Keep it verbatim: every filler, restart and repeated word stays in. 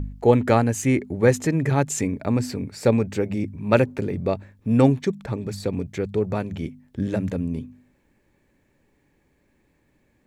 ꯀꯣꯟꯀꯥꯟ ꯑꯁꯤ ꯋꯦꯁꯇꯔꯟ ꯘꯥꯠꯁꯤꯡ ꯑꯃꯁꯨꯡ ꯁꯃꯨꯗ꯭ꯔꯒꯤ ꯃꯔꯛꯇ ꯂꯩꯕ ꯅꯣꯡꯆꯨꯞ ꯊꯪꯕ ꯁꯃꯨꯗ꯭ꯔ ꯇꯣꯔꯕꯥꯟꯒꯤ ꯂꯝꯗꯝꯅꯤ꯫